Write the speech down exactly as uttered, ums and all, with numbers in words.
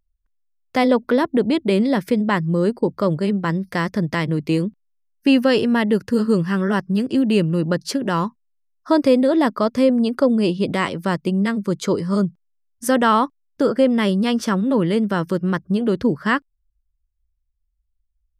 Tài Lộc Club được biết đến là phiên bản mới của cổng game bắn cá thần tài nổi tiếng. Vì vậy mà được thừa hưởng hàng loạt những ưu điểm nổi bật trước đó. Hơn thế nữa là có thêm những công nghệ hiện đại và tính năng vượt trội hơn. Do đó, tựa game này nhanh chóng nổi lên và vượt mặt những đối thủ khác.